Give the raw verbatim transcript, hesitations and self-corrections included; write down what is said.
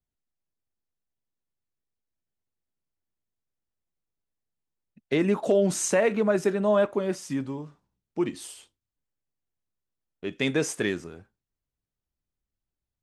Ele consegue, mas ele não é conhecido por isso. Ele tem destreza.